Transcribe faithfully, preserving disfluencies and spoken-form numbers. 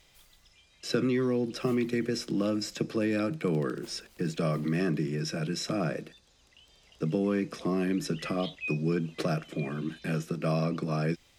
Seven-year-old Tommy Davis loves to play outdoors. His dog Mandy is at his side. The boy climbs atop the wood platform as the dog lies